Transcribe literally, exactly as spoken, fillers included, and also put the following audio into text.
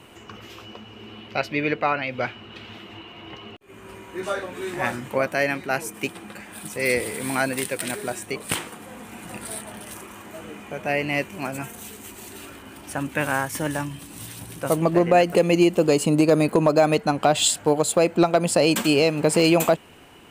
Tapos bibili pa ako ng iba. Ayan, kuha tayo ng plastic. Kasi yung mga ano dito na plastic. Kuha tayo na itong ano. Isang peraso lang. Pag magbabayad kami dito guys, hindi kami kumagamit ng cash. Focus swipe lang kami sa A T M. Kasi yung cash